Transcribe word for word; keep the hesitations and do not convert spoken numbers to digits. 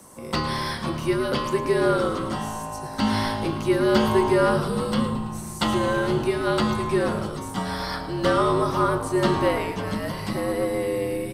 Give up the ghost, give up the ghost, give up the ghost. No more haunting, baby.